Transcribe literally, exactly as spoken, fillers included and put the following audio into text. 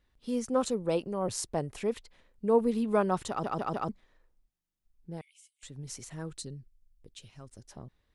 He is not a rake nor a spendthrift, nor will he run off to... Mary thought of Missus Houghton, but she held her tongue.